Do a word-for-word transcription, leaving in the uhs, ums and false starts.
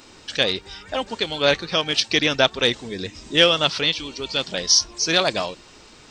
Aí. Era um Pokémon, galera, que eu realmente queria andar por aí com ele. Eu na frente e os outros atrás. Seria legal.